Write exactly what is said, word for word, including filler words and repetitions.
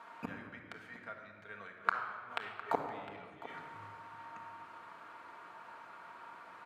Ne-a iubit pe fiecare dintre noi, pe copiii Lui.